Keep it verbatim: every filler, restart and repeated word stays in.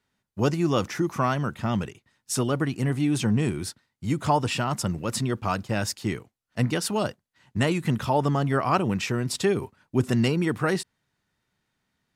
Whether you love true crime or comedy, celebrity interviews or news, you call the shots on what's in your podcast queue. And guess what? Now you can call them on your auto insurance too with the Name Your Price.